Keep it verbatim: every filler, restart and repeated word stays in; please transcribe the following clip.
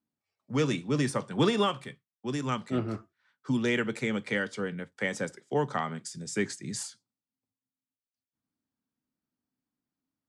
Willie, Willie something, Willie Lumpkin, Willie Lumpkin, mm-hmm. who later became a character in the Fantastic Four comics in the sixties.